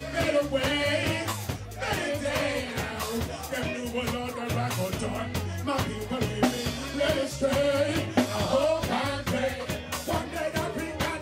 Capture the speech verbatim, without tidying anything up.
Get away, let it down. Them new one on the back or done. My people leave me, let it stay. I hope I pray.